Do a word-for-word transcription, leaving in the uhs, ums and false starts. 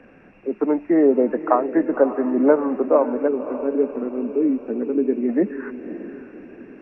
ఇక్కడ నుంచి ఏదైతే కాంక్రీట్ కలిపి మిల్లర్ ఉంటుందో ఆ మిల్లర్ ఒక్కసారిగా పడడంతో ఈ సంఘటన జరిగింది.